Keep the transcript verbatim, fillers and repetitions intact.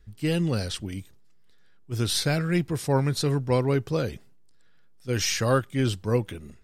again last week with a Saturday performance of her Broadway play, The Shark is Broken.